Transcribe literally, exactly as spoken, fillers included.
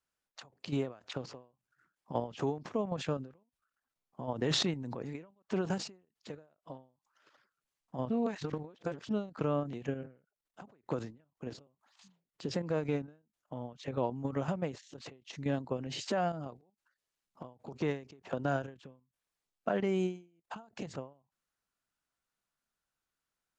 적기에 맞춰서 어 좋은 프로모션으로 어 낼 수 있는 거 이런 것들은 사실 제가 어 어 쓰는 그런 일을 하고 있거든요. 그래서 제 생각에는 어 제가 업무를 함에 있어서 제일 중요한 거는 시장하고 어 고객의 변화를 좀 빨리 파악해서